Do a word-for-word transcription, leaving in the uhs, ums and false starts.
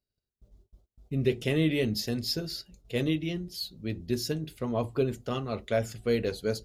In the Canadian census, Canadians with descent from Afghanistan are classified as West